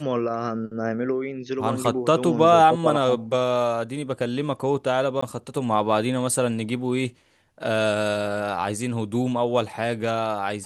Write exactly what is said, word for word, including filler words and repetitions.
ولا هنعمله ايه؟ ننزلوا بقى نجيبوا هدوم هنخططه بقى يا عم، ونظبطه على انا حد؟ ب- اديني بكلمك اهو، تعالى بقى نخططه مع بعضينا، مثلا نجيبه ايه. آه عايزين هدوم اول حاجة، عايزين